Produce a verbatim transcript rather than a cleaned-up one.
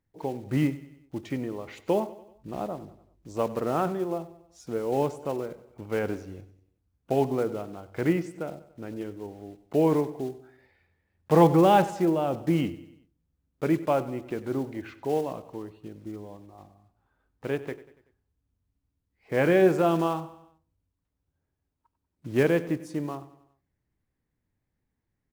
bi učinila što? Naravno, zabranila sve ostale verzije pogleda na Krista, na njegovu poruku, proglasila bi pripadnike drugih škola, kojih je bilo na pretek, herezama, jereticima,